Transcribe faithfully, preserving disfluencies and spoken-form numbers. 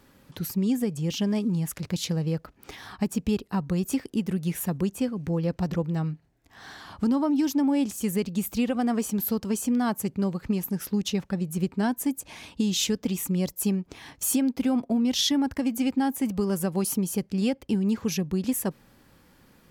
У СМИ задержано несколько человек. А теперь об этих и других событиях более подробно. В Новом Южном Уэльсе зарегистрировано восемьсот восемнадцать новых местных случаев ковид девятнадцать и еще три смерти. Всем трем умершим от ковид девятнадцать было за восемьдесят лет, и у них уже были сопутствующие